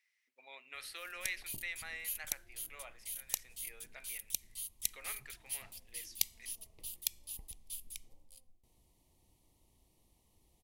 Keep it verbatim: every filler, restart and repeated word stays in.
Como no solo es un tema de narrativas globales, sino en el sentido de también económicos, como les... les